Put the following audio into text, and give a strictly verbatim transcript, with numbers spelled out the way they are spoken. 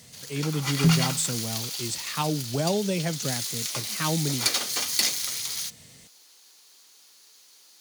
able to do their job so well is how well they have drafted and how many